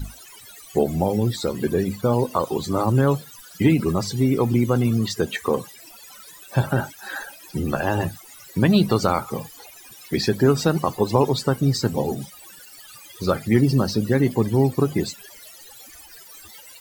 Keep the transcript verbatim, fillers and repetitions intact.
Pomalu jsem vydejchal a oznámil, že jdu na svý oblíbené místečko. Haha, ne, není to záchod. Vysvětlil jsem a pozval ostatní sebou. Za chvíli jsme seděli po dvou proti